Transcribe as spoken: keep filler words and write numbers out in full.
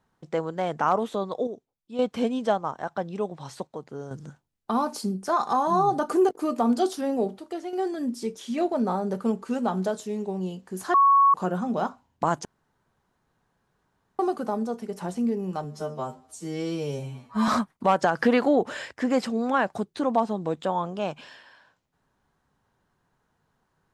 때문에 나로서는 '어 얘 댄이잖아.' 약간 이러고 봤었거든. 아 진짜? 아 음. 나 근데 그 남자 주인공 어떻게 생겼는지 기억은 나는데 그럼 그 남자 주인공이 그 사 역할을 한 거야? 맞아. 그러면 그 남자 되게 잘생긴 남자 맞지? 맞아. 그리고 그게 정말 겉으로 봐선 멀쩡한 게